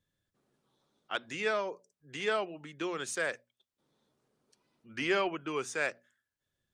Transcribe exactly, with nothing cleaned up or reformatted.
Uh, D L D L will be doing a set. D L would do a set.